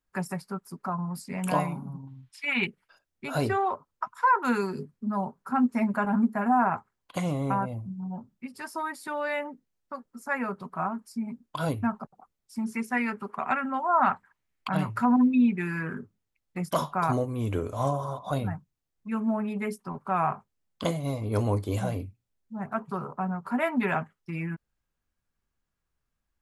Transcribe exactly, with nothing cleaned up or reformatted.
かした一つかもしれあないし、あ、はい。一応、ハーブの観点から見たら、ええ、あええ、の、一応そういう消炎と作用とか、ち、はい。なんか、鎮静作用とかあるのは、あの、はい。カモミールですとあ、カか、モミール。ああ、はい。はい、ヨモギですとか、ええ、よもぎ、はい。はい、あと、あの、カレンデュラっていう、